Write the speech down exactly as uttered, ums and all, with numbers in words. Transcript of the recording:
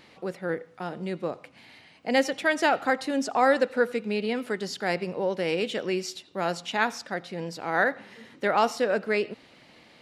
with her uh, new book. And as it turns out, cartoons are the perfect medium for describing old age, at least Roz Chaff's cartoons are. They're also a great